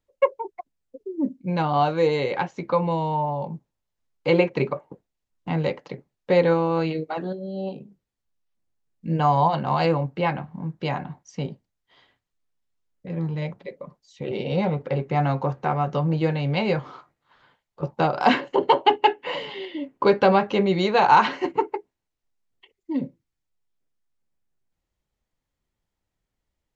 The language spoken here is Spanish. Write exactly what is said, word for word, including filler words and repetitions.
No, de así como eléctrico, eléctrico. Pero igual, no, no, es un piano, un piano, sí. Pero eléctrico, sí, el, el piano costaba dos millones y medio. Costaba, cuesta más que mi vida. Ah.